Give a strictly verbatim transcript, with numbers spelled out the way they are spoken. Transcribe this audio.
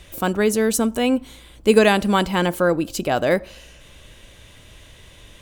fundraiser or something. They go down to Montana for a week together.